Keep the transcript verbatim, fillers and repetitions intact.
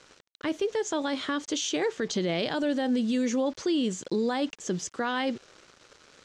I think that's all I have to share for today, other than the usual. Please like, subscribe,